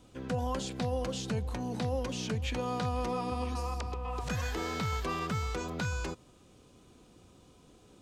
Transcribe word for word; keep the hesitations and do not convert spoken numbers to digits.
باهاش پشت کوه شکست.